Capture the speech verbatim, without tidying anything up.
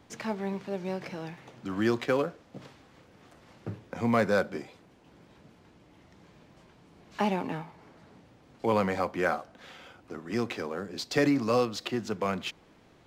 It's covering for the real killer. The real killer? Who might that be? I don't know. Well, let me help you out. The real killer is Teddy Loves Kids a Bunch.